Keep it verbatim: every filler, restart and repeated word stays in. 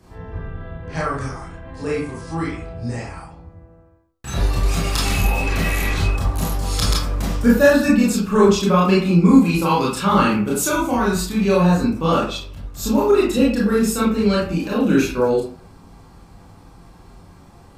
Paragon, play for free now. Bethesda gets approached about making movies all the time, but so far the studio hasn't budged. So what would it take to bring something like The Elder Scrolls